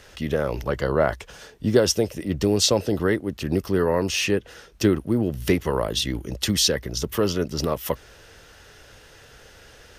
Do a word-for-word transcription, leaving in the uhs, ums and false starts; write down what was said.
you down like Iraq. You guys think that you're doing something great with your nuclear arms shit? Dude, we will vaporize you in two seconds. The president does not fuck...